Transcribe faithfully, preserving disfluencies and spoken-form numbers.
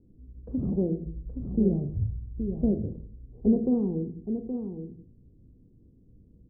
Cychwyn, diolch, diolch. Yn y blaen, yn y blaen.